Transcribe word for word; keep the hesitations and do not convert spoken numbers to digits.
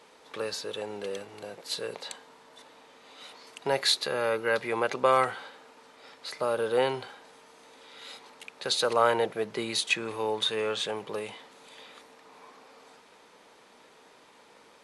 place it in there, and that's it. Next, uh, grab your metal bar, slide it in, just align it with these two holes here simply.